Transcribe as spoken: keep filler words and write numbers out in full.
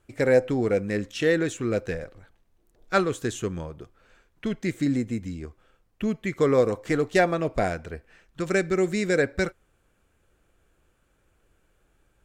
creatura nel cielo e sulla terra. Allo stesso modo, tutti i figli di Dio, tutti coloro che lo chiamano Padre, dovrebbero vivere per